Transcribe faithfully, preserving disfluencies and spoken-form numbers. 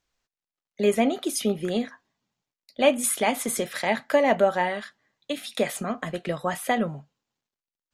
Les années qui suivirent, Ladislas et ses frères collaborèrent efficacement avec le roi Salomon.